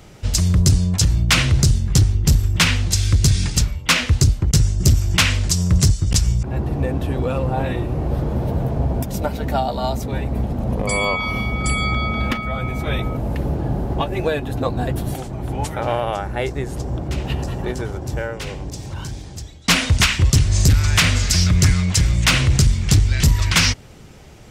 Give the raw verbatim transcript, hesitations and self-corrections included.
That didn't end too well, hey? Smashed a car last week. Oh. And I'm trying this week. I think we're just not made for four by four. Oh, I hate this. This is a terrible.